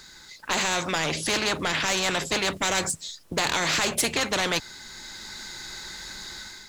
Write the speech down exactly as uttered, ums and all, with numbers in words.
I have my affiliate, my high-end affiliate products that are high ticket that I make.